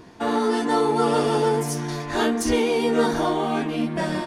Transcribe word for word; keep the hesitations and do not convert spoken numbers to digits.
In the woods, hunting the horny bat.